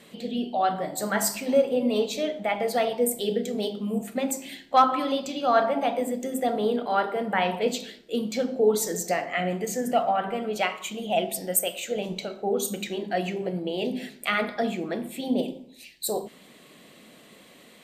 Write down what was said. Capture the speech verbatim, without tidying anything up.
organ. So muscular in nature, that is why it is able to make movements. Copulatory organ, that is, it is the main organ by which intercourse is done. I mean, this is the organ which actually helps in the sexual intercourse between a human male and a human female. So